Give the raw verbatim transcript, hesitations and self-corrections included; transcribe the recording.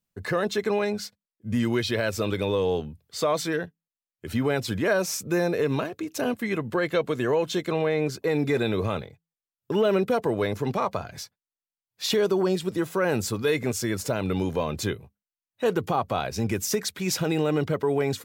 The current chicken wings? Do you wish you had something a little saucier? If you answered yes, then it might be time for you to break up with your old chicken wings and get a new honey. Lemon pepper wing from Popeyes. Share the wings with your friends so they can see it's time to move on too. Head to Popeyes and get six-piece honey lemon pepper wings